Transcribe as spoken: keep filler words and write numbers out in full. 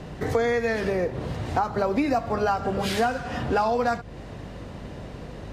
Fue de, de, aplaudida por la comunidad la obra